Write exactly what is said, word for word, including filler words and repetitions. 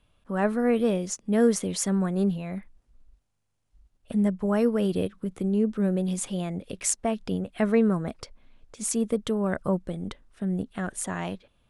Whoever it is knows there's someone in here." And the boy waited with the new broom in his hand, expecting every moment to see the door opened from the outside.